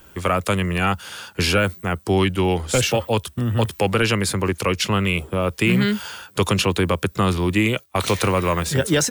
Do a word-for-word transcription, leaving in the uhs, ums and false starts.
vrátane mňa, že pôjdu spo, od, mm-hmm. od pobrežia, my sme boli trojčlenný tým, mm-hmm. dokončilo to iba pätnásť ľudí a to trvá dva mesiace. Ja, ja si